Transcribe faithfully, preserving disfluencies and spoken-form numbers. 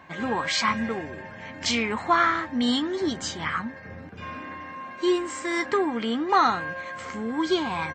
落山路，枳花明驿墙。因思杜陵梦，浮雁